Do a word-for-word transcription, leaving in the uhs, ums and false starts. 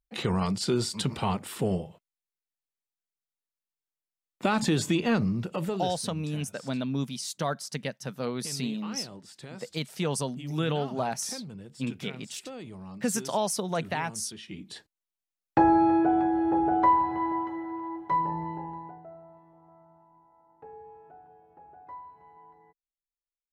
your answers to part four. That is the end of the listening also means test. That when the movie starts to get to those In scenes, test, it feels a little less engaged. Because it's also like that's... Sheet.